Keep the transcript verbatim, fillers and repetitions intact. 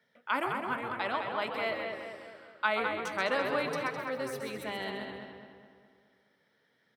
I don't, I don't, I don't like it. I try to avoid tech for this reason.